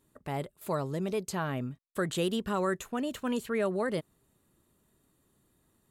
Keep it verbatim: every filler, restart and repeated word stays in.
bed for a limited time. For J D Power twenty twenty-three award